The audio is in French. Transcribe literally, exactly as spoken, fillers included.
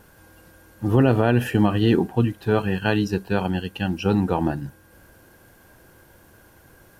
Volaval fut marié au producteur et réalisateur américain John Gorman.